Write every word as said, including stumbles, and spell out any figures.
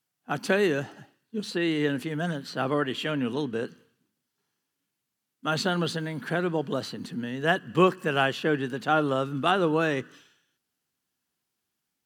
I'll tell you, you'll see in a few minutes, I've already shown you a little bit. My son was an incredible blessing to me. That book that I showed you the title of, and by the way,